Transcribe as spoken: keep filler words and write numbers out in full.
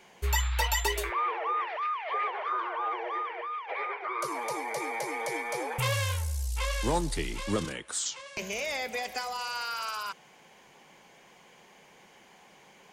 Ronky Remix. Hey, बेटवा